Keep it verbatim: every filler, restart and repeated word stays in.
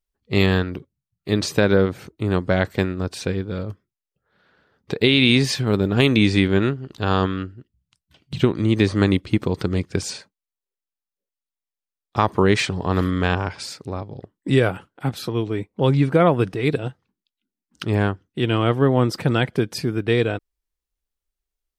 And instead of, you know, back in, let's say, the the eighties or the nineties even, um, you don't need as many people to make this operational on a mass level. Yeah, absolutely. Well, you've got all the data. Yeah. You know, everyone's connected to the data.